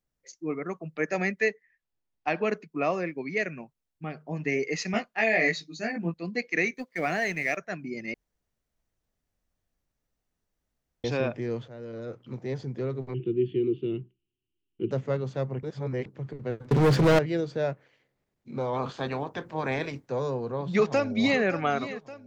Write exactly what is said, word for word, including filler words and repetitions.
y volverlo completamente algo articulado del gobierno. Man, donde ese man haga eso, tú sabes el montón de créditos que van a denegar también, ¿eh? No tiene sentido, o sea, de verdad, no tiene sentido lo que me estás diciendo, o sea, esta flaco, o sea, porque son de porque no hace nada bien, o sea, no, o sea, yo voté por él y todo, bro. Yo también, hermano.